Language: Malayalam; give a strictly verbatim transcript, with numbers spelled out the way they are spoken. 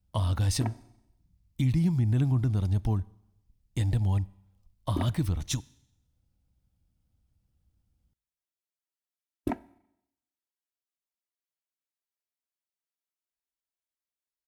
ആകാശം ഇടിയും മിന്നലും കൊണ്ട് നിറഞ്ഞപ്പോൾ എന്റെ മോൻ ആകെ വിറച്ചു.